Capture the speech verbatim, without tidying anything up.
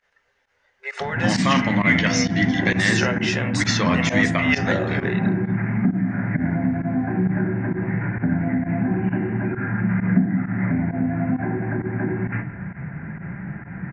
Enfin, pendant la guerre civile libanaise, où il sera tué par un sniper.